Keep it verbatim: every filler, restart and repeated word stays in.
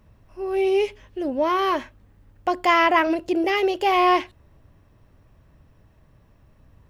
เฮ้ยหรือว่าปะการังมันกินได้ไหมแก